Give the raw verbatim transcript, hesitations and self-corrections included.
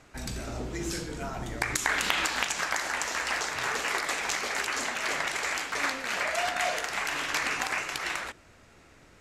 And uh, Lisa Donadio.